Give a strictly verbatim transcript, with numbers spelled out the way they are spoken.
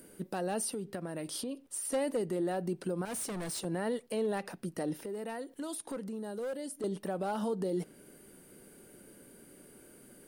El Palacio Itamarají, sede de la diplomacia nacional en la capital federal, los coordinadores del trabajo del